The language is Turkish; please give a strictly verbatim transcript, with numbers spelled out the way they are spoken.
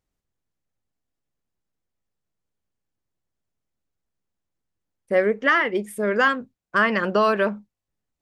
Tebrikler. İlk sorudan aynen doğru.